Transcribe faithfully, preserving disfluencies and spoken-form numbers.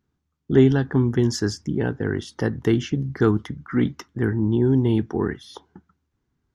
Leila convinces the others that they should go to greet their new neighbors.